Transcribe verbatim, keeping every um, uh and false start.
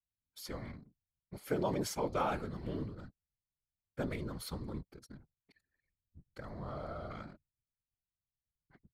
ser um, um fenômeno saudável no mundo, né? Também não são muitas, né? Então, uh,